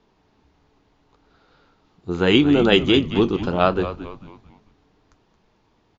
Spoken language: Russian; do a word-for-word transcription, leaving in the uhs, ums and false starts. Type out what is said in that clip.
Взаимно найдеть будут рады.